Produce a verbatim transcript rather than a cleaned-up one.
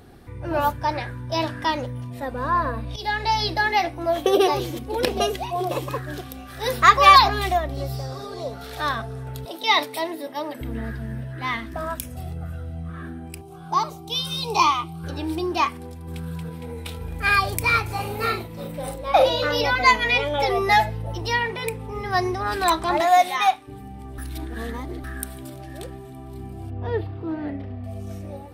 നോക്കാനാ ഇറക്കാന് ഇതോണ്ട് ഇതോണ്ട് ഇറക്കുമ്പോൾ ആ എനിക്ക് ഇറക്കാൻ സുഖം കിട്ടുള്ളൂ ഇരുമ്പിന്റെ ഇതോണ്ട് അങ്ങനെ തിന്ന ഇതോണ്ട് വന്നോളൂ നോക്കാൻ പറ്റില്ല